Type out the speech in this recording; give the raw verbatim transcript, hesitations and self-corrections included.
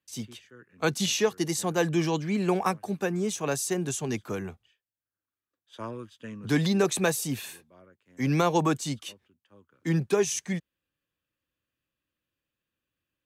Un t-shirt et des sandales d'aujourd'hui l'ont accompagné sur la scène de son école. De l'inox massif, une main robotique, une toge sculptée.